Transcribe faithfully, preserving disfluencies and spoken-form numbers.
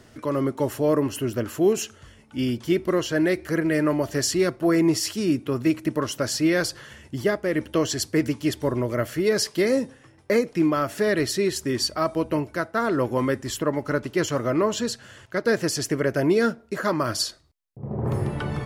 Οικονομικό Φόρουμ στους Δελφούς, η Κύπρος ενέκρινε νομοθεσία που ενισχύει το δίκτυ προστασίας για περιπτώσεις παιδικής πορνογραφίας και έτοιμα αφαίρεσής της από τον κατάλογο με τις τρομοκρατικές οργανώσεις κατέθεσε στη Βρετανία η Χαμάς.